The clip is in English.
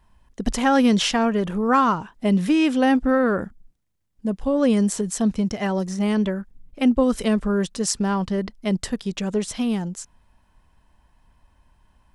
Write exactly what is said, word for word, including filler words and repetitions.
The battalion shouted, "Hurrah!" and "Vive l'Empereur!" Napoleon said something to Alexander, and both emperors dismounted and took each other's hands.